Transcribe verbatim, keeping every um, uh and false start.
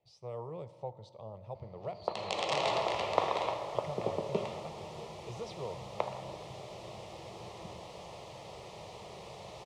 So they're really focused on helping the reps become more efficient. Is this really?